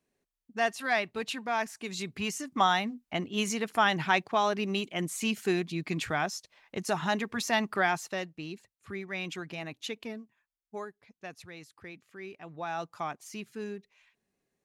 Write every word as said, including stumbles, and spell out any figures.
That's right. ButcherBox gives you peace of mind and easy to find high quality meat and seafood you can trust. It's one hundred percent grass-fed beef, free-range organic chicken, pork that's raised crate-free, and wild-caught seafood.